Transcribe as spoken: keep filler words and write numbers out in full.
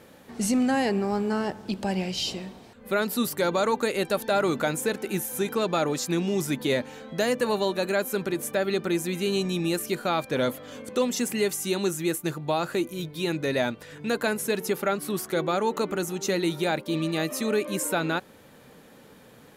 Земная, но она и парящая. Французская барокко – это второй концерт из цикла барочной музыки. До этого волгоградцам представили произведения немецких авторов, в том числе всем известных Баха и Генделя. На концерте «Французская барокко» прозвучали яркие миниатюры и сонаты